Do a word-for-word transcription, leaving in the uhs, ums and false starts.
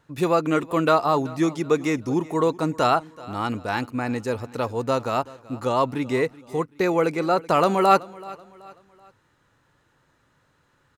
ಸಭ್ಯವಾಗ್ ನಡ್ಕೊಂಡ ಆ ಉದ್ಯೋಗಿ ಬಗ್ಗೆ ದೂರ್ ಕೊಡೋಕಂತ ನಾನ್ ಬ್ಯಾಂಕ್ ಮ್ಯಾನೇಜರ್ ಹತ್ರ ಹೋದಾಗ ಗಾಬ್ರಿಗೆ ಹೊಟ್ಟೆ ಒಳಗೆಲ್ಲ ತಳಮಳ ಆಗ್ತಿತ್ತು.